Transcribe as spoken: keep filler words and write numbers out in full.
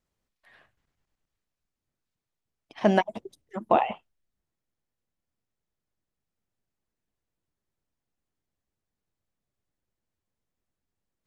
很难释怀。